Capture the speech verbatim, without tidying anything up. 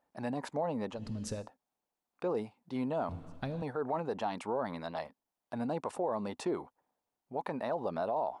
And the next morning the gentleman said, "Billy, do you know, I only heard one of the giants roaring in the night, and the night before only two. What can ail them at all?"